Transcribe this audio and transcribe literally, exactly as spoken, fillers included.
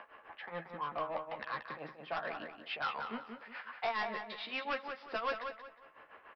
trans model and activist Jari Jones, and she was so